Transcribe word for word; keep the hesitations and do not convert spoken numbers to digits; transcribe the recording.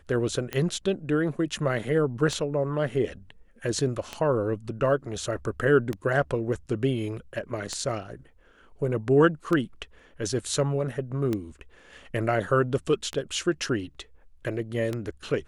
There was an instant during which my hair bristled on my head, as in the horror of the darkness I prepared to grapple with the being at my side, when a board creaked as if someone had moved, and I heard the footsteps retreat, and again the click